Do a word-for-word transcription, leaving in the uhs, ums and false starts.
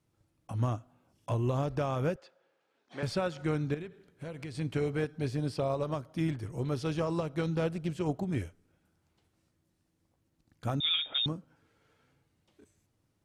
Ama Allah'a davet mesaj gönderip herkesin tövbe etmesini sağlamak değildir. O mesajı Allah gönderdi, kimse okumuyor. Kan mı?